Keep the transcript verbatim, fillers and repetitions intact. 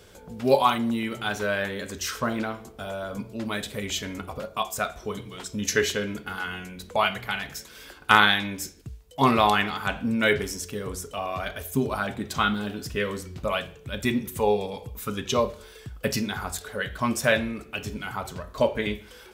What I knew as a, as a trainer, um, all my education up, at, up to that point was nutrition and biomechanics. And online, I had no business skills. Uh, I thought I had good time management skills, but I, I didn't for, for the job. I didn't know how to create content. I didn't know how to write copy.